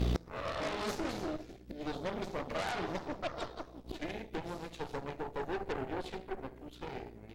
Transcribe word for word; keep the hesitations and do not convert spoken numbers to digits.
Y los nombres tan raros, ¿no? Sí, tengo muchos amigos, pero yo siempre me puse,